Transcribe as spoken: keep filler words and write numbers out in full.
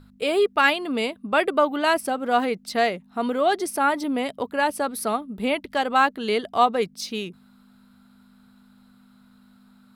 एहि पानिमे बड्ड बगुलासब रहैत छै, हम रोज साँझमे ओकरासभसँ भेंट करबाक लेल अबैत छी।